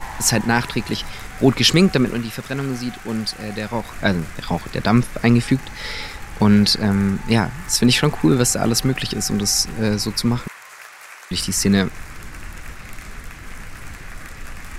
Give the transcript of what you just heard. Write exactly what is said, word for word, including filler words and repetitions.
ist halt nachträglich rot geschminkt, damit man die Verbrennung sieht und äh, der Rauch, also der Rauch, der Dampf eingefügt. Und ähm, ja, das finde ich schon cool, was da alles möglich ist, um das äh, so zu machen. Die Szene